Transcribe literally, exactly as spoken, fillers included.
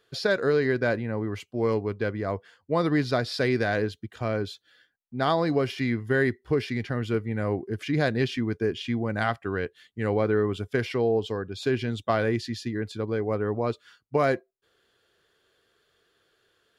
said earlier that, you know, we were spoiled with Debbie Allen. One of the reasons I say that is because not only was she very pushy in terms of, you know, if she had an issue with it, she went after it, you know, whether it was officials or decisions by the A C C or N C double A, whether it was, but